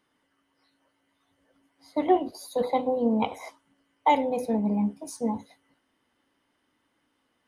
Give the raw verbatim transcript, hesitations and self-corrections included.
Tlul-d tsuta n uyennat, allen-is medlent i snat.